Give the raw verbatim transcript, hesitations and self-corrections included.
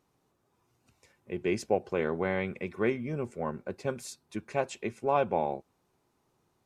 A baseball player wearing a gray uniform attempts to catch a fly ball.